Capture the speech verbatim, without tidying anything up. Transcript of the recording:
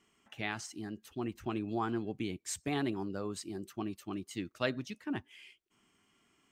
podcasts in twenty twenty-one, and we'll be expanding on those in twenty twenty-two. Clay, would you kind of